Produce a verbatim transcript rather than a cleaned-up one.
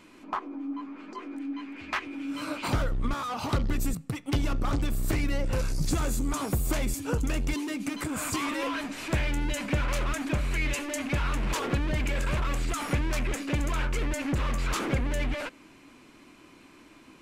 Hurt my heart, bitches beat me up, I'm defeated. Judge my face, make a nigga conceited. I'm insane, nigga, undefeated, nigga. I'm popping niggas, I'm stopping niggas, they rocking niggas, I'm chopping niggas.